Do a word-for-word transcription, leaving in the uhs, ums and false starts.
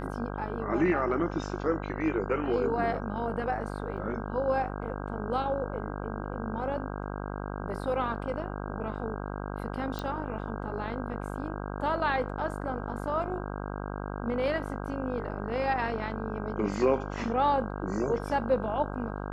كتير. أيوه عليه علامات استفهام كبيرة، ده المهم أيوه يعني. ما هو ده بقى السؤال. أيوه. هو طلعوا المرض بسرعة كده وراحوا في كام شهر راحوا مطلعين فاكسين طلعت أصلا آثاره من هنا بستين نيلة اللي هي يعني بالظبط أمراض وتسبب عقم